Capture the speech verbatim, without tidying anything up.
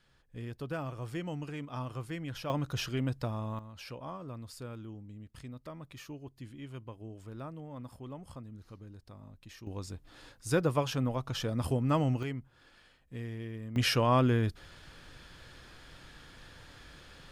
אתה יודע, הערבים אומרים, הערבים ישר מקשרים את השואה לנושא הלאומי. מבחינתם הקישור הוא טבעי וברור, ולנו אנחנו לא מוכנים לקבל את הקישור הזה. זה דבר שנורא קשה. אנחנו אמנם אומרים אה, משואה ל...